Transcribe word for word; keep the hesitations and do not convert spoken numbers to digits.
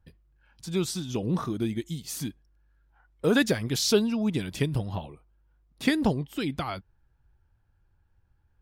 这就是融合的一个意思。而再讲一个深入一点的天同好了，天同最大的